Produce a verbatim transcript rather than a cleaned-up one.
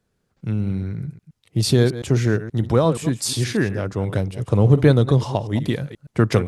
嗯，一些就是你不要去歧视人家这种感觉，可能会变得更好一点，就是整